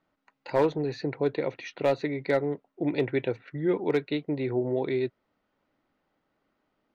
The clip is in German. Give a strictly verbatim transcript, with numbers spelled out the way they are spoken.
Tausende sind heute auf die Straße gegangen, um entweder für oder gegen die Homo-Ehe